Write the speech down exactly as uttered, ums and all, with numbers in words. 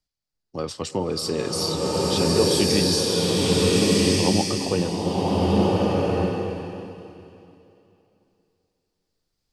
Ouais, franchement, ouais, c'est, c'est- j'adore ce dueliste. Il est vraiment incroyable.